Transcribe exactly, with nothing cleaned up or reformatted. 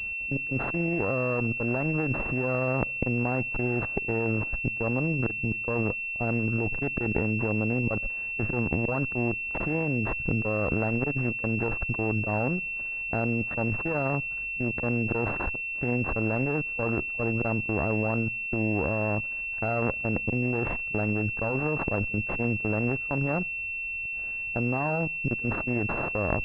You can see uh, the language here in my case is German because I'm located in Germany, but if you want to change the language, you can just go down, and from here you can just change the language. For, for example, I want to uh, have an English language browser, so I can change the language from here. And now you can see it's uh,